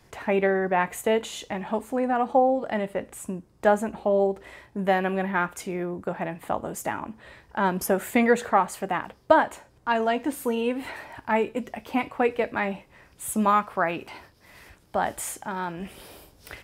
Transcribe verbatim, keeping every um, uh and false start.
tighter back stitch, and hopefully that'll hold. And if it doesn't hold, then I'm gonna have to go ahead and fell those down. Um, so fingers crossed for that. But I like the sleeve. I, it, I can't quite get my smock right, but um,